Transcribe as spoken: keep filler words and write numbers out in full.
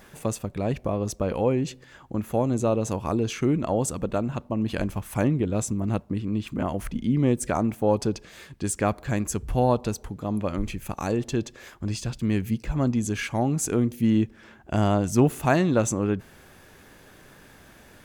was Vergleichbares bei euch und vorne sah das auch alles schön aus, aber dann hat man mich einfach fallen gelassen, man hat mich nicht mehr auf die E-Mails geantwortet, es gab keinen Support, das Programm war irgendwie veraltet und ich dachte mir, wie kann man diese Chance irgendwie äh, so fallen lassen oder